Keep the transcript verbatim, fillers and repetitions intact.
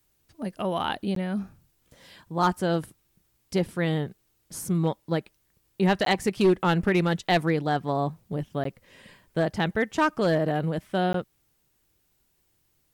like a lot, you know? Lots of different small, like you have to execute on pretty much every level with like the tempered chocolate and with the